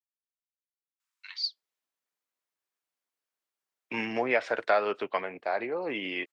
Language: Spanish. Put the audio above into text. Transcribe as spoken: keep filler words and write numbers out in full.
Muy acertado tu comentario y